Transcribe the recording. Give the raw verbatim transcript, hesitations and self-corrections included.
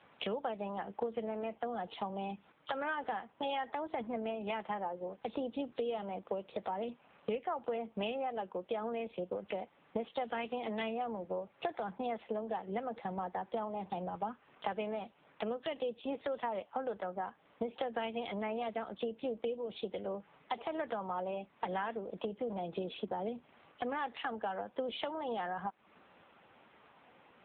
ဂျိုးဘိုင်ဒန်ကကိုယ်စားလှယ်မဲသုံးရာ၆မဲသမ္မတကနှစ်ရာသုံးဆယ်နှစ်မဲရထားတာကိုအတည်ပြုပေးရမယ့်ပွဲဖြစ်ပါတယ်ရွေးကောက်ပွဲမဲရလဒ်ကိုပြောင်းလဲစေဖို့အတွက်မစ္စတာဘိုင်ဒန်အနိုင်ရမှုကိုလွှတ်တော်နှစ်ရပ်စလုံးကလက်မခံမှသာပြောင်းလဲနိုင်မှာပါဒါပေမဲ့ဒီမိုကရက်တွေကြီးစိုးထားတဲ့အောက်လွှတ်တော်ကမစ္စတာဘိုင်ဒန်အနိုင်ရကြောင်းအတည်ပြုပေးဖို့ရှိတယ်လို့အထက်လွှတ်တော်မှာလည်းအလားတူအတည်ပြုနိုင်ခြင်းရှိပါတယ်သမ္မတထရမ့်ကတော့သူရှုံးနေရတာဟာ